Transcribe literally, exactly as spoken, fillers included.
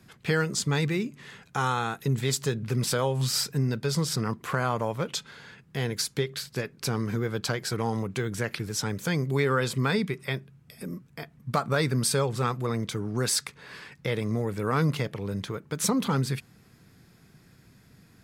parents maybe uh, invested themselves in the business and are proud of it and expect that um, whoever takes it on would do exactly the same thing, whereas maybe, and, but they themselves aren't willing to risk adding more of their own capital into it. But sometimes if